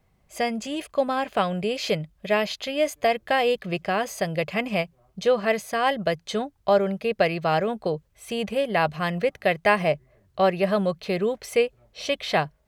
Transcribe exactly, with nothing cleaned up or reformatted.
Sanjeev Kumar foundation राष्ट्रीय स्तर का एक विकास संगठन है जो हर साल बच्चों और उनके परिवारों को सीधे लाभान्वित करता है और यह मुख्य रूप से शिक्षा,